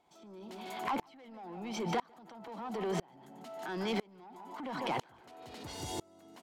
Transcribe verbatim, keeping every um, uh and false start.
Actuellement au musée d'art contemporain de Lausanne. Un événement couleur quatre.